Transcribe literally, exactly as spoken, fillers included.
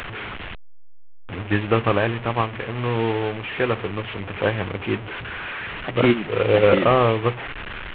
الجيش ده طالع لي طبعا كأنه مشكلة في النص، انت فاهم اكيد. بس اكيد اه, اكيد آه بس